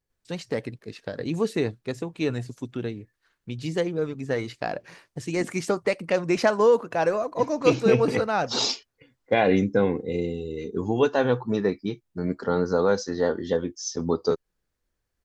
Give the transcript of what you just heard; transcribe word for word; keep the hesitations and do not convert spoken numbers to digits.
Questões técnicas, cara. E você? Quer ser o quê nesse futuro aí? Me diz aí, meu amigo Isaías, cara. Assim, essa questão técnica me deixa louco, cara. Olha como eu tô emocionado. Cara, então, é, eu vou botar minha comida aqui no micro-ondas agora. Você já, já viu que você botou